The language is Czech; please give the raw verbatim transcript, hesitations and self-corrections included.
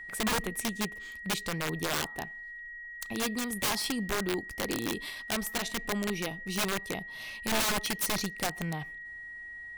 Jak se budete cítit, když to neuděláte? Jedním z dalších bodů, který vám strašně pomůže v životě, je naučit se říkat ne.